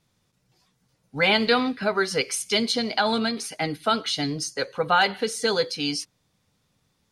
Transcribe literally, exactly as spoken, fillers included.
Random covers extension elements and functions that provide facilities